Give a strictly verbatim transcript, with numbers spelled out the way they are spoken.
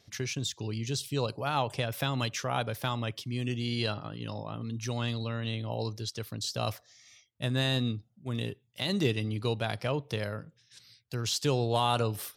nutrition school, you just feel like, wow, okay, I found my tribe. I found my community. Uh, you know, I'm enjoying learning all of this different stuff. And then when it ended and you go back out there, there's still a lot of